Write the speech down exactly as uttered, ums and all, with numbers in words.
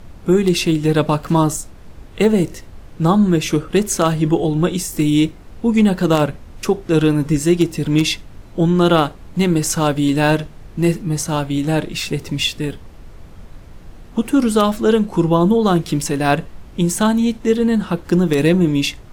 böyle şeylere bakmaz. Evet, nam ve şöhret sahibi olma isteği bugüne kadar çoklarını dize getirmiş, onlara ne mesaviler ne mesaviler işletmiştir. Bu tür zaafların kurbanı olan kimseler insaniyetlerinin hakkını verememiş,